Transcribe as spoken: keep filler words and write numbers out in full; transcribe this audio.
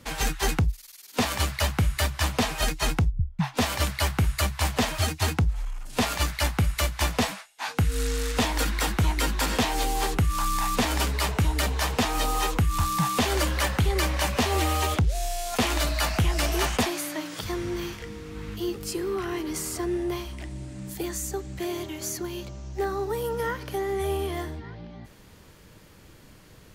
You on a Sunday, feels so bittersweet knowing I can leave.